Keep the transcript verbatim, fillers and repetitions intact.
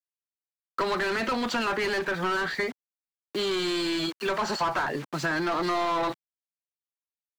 como que me meto mucho en la piel del personaje y lo paso fatal. O sea, no, no,